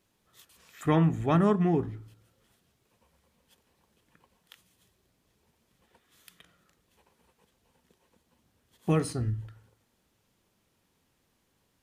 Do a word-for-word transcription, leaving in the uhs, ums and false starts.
From one or more. Person.